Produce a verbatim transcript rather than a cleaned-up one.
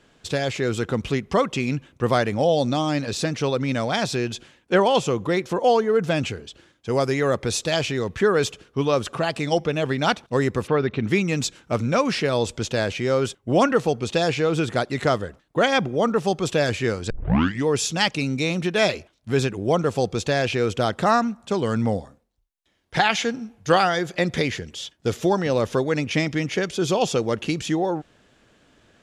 Pistachios are a complete protein, providing all nine essential amino acids. They're also great for all your adventures. So whether you're a pistachio purist who loves cracking open every nut, or you prefer the convenience of no-shells pistachios, Wonderful Pistachios has got you covered. Grab Wonderful Pistachios, your snacking game today. Visit wonderful pistachios dot com to learn more. Passion, drive, and patience. The formula for winning championships is also what keeps your